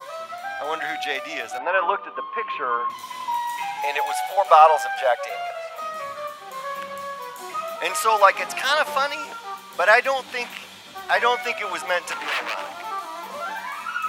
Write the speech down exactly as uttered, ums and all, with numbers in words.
I wonder who J D is. And then I looked at the picture, and it was four bottles of Jack Daniels. And so, like, it's kind of funny, but I don't think, I don't think it was meant to be ironic.